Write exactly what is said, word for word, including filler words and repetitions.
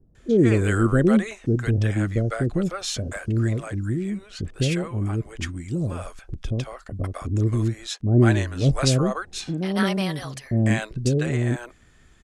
Hey there, everybody. Good to have you back with us at Greenlight Reviews, the show on which we love to talk about the movies. My name is Les Roberts. And I'm Ann Elder. And today, Ann,